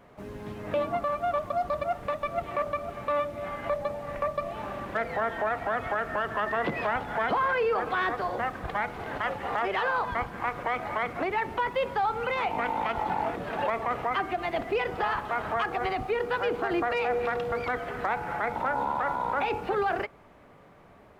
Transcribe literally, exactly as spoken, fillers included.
¡Ay, un pato! ¡Míralo! ¡Mira el patito, hombre! ¡A que me despierta! ¡A que me despierta mi Felipe! ¡Esto lo arregla!